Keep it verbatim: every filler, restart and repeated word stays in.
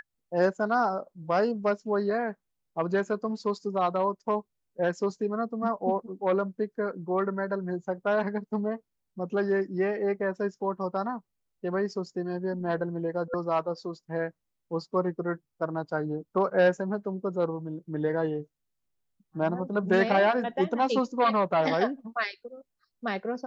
ऐसा ना भाई, बस वही है। अब जैसे तुम सुस्त ज्यादा हो तो ऐ, सुस्ती में ना तुम्हें ओ- ओलंपिक गोल्ड मेडल मिल सकता है, अगर तुम्हें मतलब ये ये एक ऐसा स्पोर्ट होता ना कि भाई सुस्ती में भी मेडल मिलेगा, जो ज्यादा सुस्त है उसको रिक्रूट करना चाहिए, तो ऐसे में तुमको जरूर मिल, मिलेगा ये। मैंने हाँ, मतलब देखा मैं यार, पता है ना इतना सुस्त कौन होता है भाई। माइक्रो